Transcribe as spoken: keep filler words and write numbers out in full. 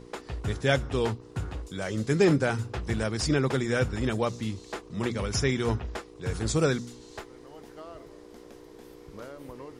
En este acto, la intendenta de la vecina localidad de Dinahuapi, Mónica Balseiro, la defensora del